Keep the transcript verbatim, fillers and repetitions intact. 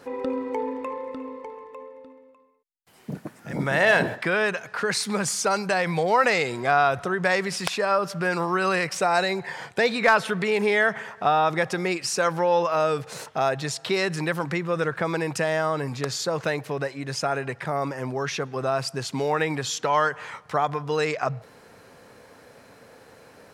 Amen. Good Christmas Sunday morning. Uh, three Babies to show. It's been really exciting. Thank you guys for being here. Uh, I've got to meet several of uh, just kids and different people that are coming in town, and just so thankful that you decided to come and worship with us this morning to start probably a